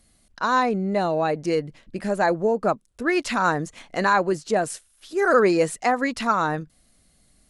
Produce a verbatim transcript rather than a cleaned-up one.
I know I did, because I woke up three times and I was just furious every time.